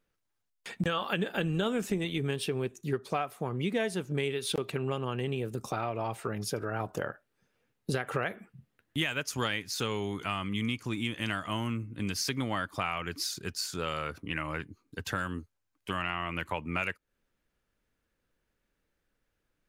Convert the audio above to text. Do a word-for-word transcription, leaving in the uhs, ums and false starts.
Now, an another thing that you mentioned with your platform, you guys have made it so it can run on any of the cloud offerings that are out there. Is that correct? Yeah, that's right. So um, uniquely in our own, in the SignalWire cloud, it's, it's uh, you know, a, a term thrown out on there called meta.